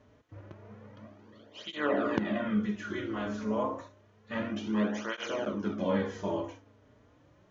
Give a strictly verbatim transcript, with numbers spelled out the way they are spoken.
Here I am between my flock and my treasure, the boy thought.